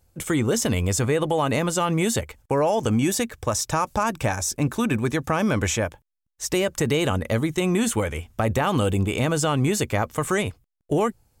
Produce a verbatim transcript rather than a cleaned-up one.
Free listening is available on Amazon Music for all the music plus top podcasts included with your Prime membership. Stay up to date on everything newsworthy by downloading the Amazon Music app for free or